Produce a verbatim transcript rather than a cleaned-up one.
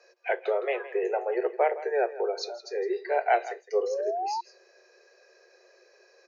Actualmente, la mayor parte de la población se dedica al sector servicios.